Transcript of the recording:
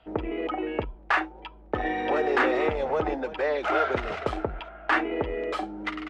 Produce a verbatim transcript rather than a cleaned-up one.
One in the hand, one in the bag, rubbing it.